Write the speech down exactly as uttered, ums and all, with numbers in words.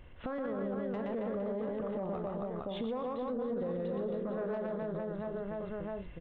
Finally, after a long walk, she walked to the window to look for her husband.